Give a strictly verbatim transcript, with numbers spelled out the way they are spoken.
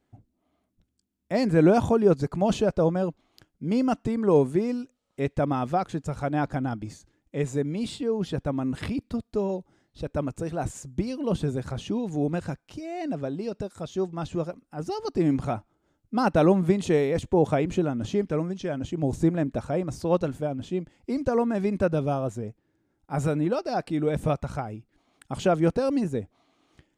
אין, זה לא יכול להיות. זה כמו שאתה אומר, מי מתאים להוביל את המאבק של צרכני הקנאביס? איזה מישהו שאתה מנחית אותו, שאתה צריך להסביר לו שזה חשוב, והוא אומר לך, כן, אבל לי יותר חשוב משהו אחר. עזוב אותי ממך. מה, אתה לא מבין שיש פה חיים של אנשים? אתה לא מבין שאנשים הורסים להם את החיים, עשרות אלפי אנשים? אם אתה לא מבין את הדבר הזה, אז אני לא יודע כאילו איפה אתה חי. עכשיו, יותר מזה,